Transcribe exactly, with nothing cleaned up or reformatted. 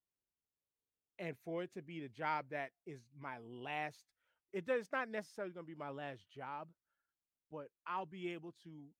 And for it to be the job that is my last, it does, it's not necessarily going to be my last job, but I'll be able to